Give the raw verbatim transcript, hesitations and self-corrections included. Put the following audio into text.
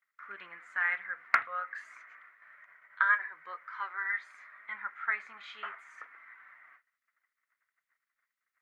including inside her books, on her book covers, and her pricing sheets.